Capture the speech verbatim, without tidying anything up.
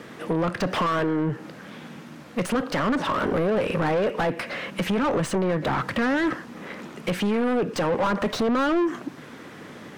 looked upon, it's looked down upon, really, right? Like, if you don't listen to your doctor, if you don't want the chemo,